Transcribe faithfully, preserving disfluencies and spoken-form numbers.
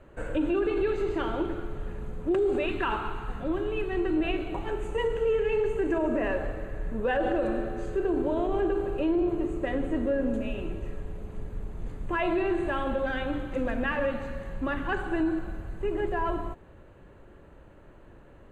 including you, Shashank, who wake up only when the maid constantly rings the doorbell. Welcome to the world of indispensable maid. Five years down the line in my marriage, my husband figured out